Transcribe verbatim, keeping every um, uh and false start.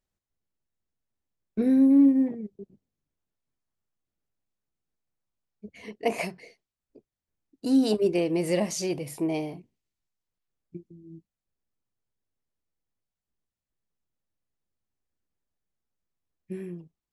うーん。なんか、いい意味で珍しいですね。うん。うん